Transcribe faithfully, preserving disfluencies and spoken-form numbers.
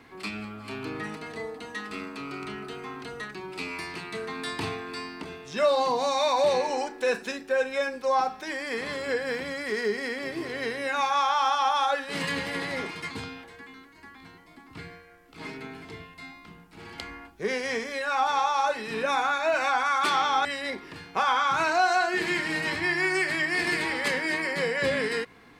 Yo te estoy queriendo a ti, ay. Y ay, ay, ay, ay.